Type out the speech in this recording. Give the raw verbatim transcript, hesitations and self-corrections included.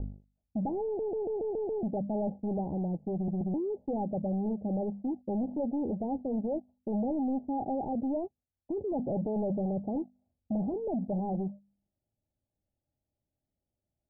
bayan da Falasɗina a Najeriya. Sun shugabanni kamar su Olusegun Obasanjo, Umar Musa Yar'Adua, Goodluck Ebele Jonathan, Muhammad Buhari